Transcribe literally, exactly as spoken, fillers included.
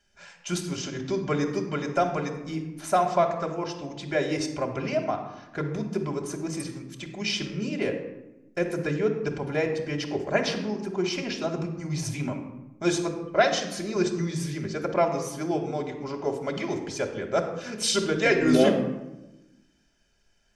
Чувствуешь, что и тут болит, тут болит, там болит. И сам факт того, что у тебя есть проблема, как будто бы, вот согласись, в, в текущем мире это дает, добавляет тебе очков. Раньше было такое ощущение, что надо быть неуязвимым. То есть вот раньше ценилась неуязвимость. Это, правда, свело многих мужиков в могилу в пятьдесят лет, да? Что, блядь, я неуязвим.